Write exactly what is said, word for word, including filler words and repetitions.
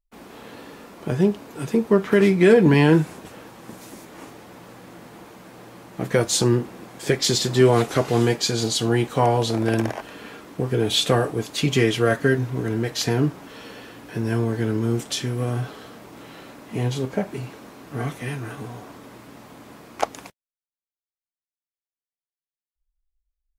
I think I think we're pretty good, man. I've got some fixes to do on a couple of mixes and some recalls, and then we're going to start with T J's record. We're going to mix him, and then we're going to move to uh, Angelo Pepe, Rock and Roll.